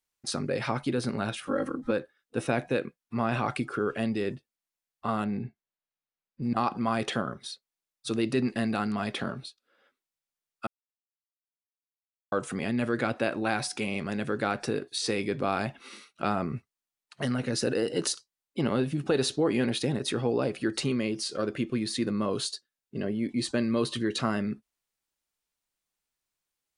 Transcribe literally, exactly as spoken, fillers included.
someday. Hockey doesn't last forever, but the fact that my hockey career ended on not my terms, so they didn't end on my terms, uh, hard for me. I never got that last game. I never got to say goodbye. Um, and like I said, it, it's, you know, if you've played a sport, you understand it's your whole life. Your teammates are the people you see the most. You know, you, you spend most of your time